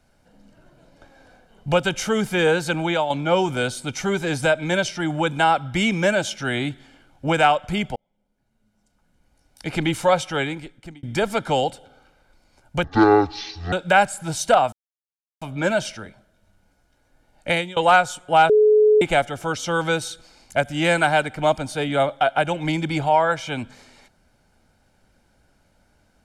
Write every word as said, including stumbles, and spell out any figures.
But the truth is, and we all know this, the truth is that ministry would not be ministry without people. It can be frustrating, it can be difficult, but that's, that's the stuff of ministry. And you know, last last week after first service, at the end, I had to come up and say, you know, I, I don't mean to be harsh, and